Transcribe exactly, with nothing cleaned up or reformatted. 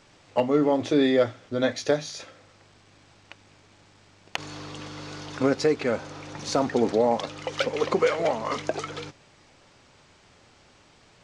I'll move on to the, uh, the next test. I'm going to take a sample of water, a little bit of water.